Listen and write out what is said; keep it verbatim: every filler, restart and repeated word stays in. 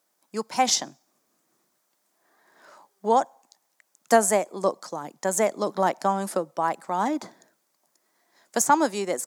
your passion. What does that look like? Does that look like going for a bike ride? For some of you, that's